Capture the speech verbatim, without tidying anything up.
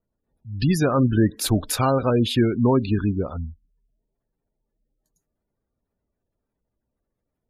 Dieser Anblick zog zahlreiche Neugierige an.